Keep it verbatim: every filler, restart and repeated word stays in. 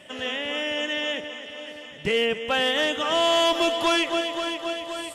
दे पैगाम कोई